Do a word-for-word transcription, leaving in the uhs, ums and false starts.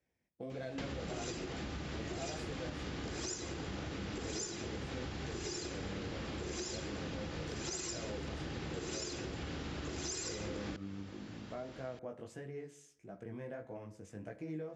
Un gran logro para el equipo. Ahora sí, eh, banca cuatro series, la primera con sesenta kilos.